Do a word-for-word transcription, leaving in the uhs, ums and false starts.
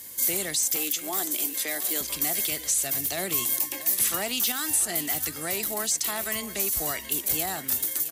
Theater Stage one in Fairfield, Connecticut, seven thirty. Freddie Johnson at the Gray Horse Tavern in Bayport, eight p.m.